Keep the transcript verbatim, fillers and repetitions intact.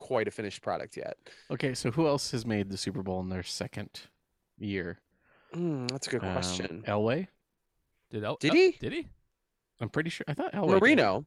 quite a finished product yet. Okay, so who else has made the Super Bowl in their second year? Mm, that's a good question. Um, Elway? Did El- did he? Uh, did he? I'm pretty sure. I thought Elway Marino. Did.